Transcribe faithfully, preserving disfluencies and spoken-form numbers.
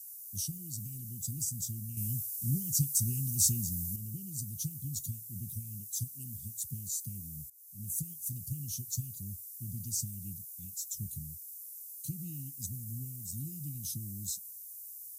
The show is available to listen to now and right up to the end of the season, when the winners of the Champions Cup will be crowned at Tottenham Hotspur Stadium, and the fight for the Premiership title will be decided at Twickenham. Q B E is one of the world's leading insurers